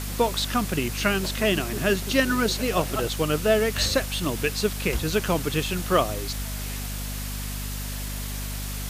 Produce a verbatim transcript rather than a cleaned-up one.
Box company TransCanine has generously offered us one of their exceptional bits of kit as a competition prize.